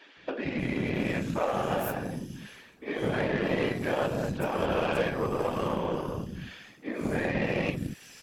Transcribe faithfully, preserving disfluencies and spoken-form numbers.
If I, if I ain't got a die roll, you ain't